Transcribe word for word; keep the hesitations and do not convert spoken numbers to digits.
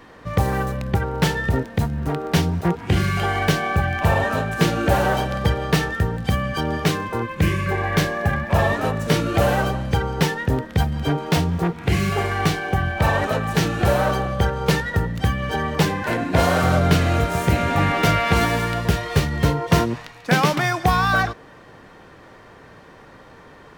Tell me why